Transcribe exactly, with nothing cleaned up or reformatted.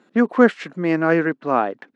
You questioned me and I replied.